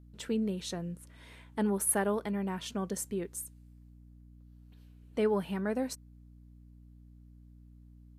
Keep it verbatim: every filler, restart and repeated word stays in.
between nations and will settle international disputes. They will hammer their